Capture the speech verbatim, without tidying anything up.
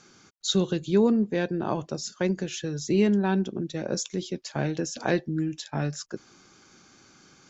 Zur Region werden auch das Fränkische Seenland und der östliche Teil des Altmühltals gezählt.